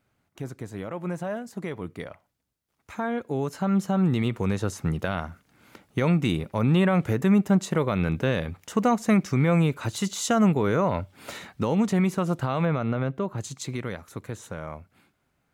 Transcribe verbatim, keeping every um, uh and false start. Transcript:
계속해서 여러분의 사연 소개해 볼게요. 팔오삼삼 님이 보내셨습니다. 영디, 언니랑 배드민턴 치러 갔는데 초등학생 두 명이 같이 치자는 거예요. 너무 재밌어서 다음에 만나면 또 같이 치기로 약속했어요.